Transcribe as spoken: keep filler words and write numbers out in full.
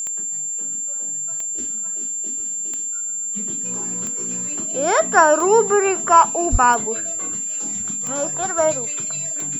Это рубрика у бабушки. Моя первая рубрика.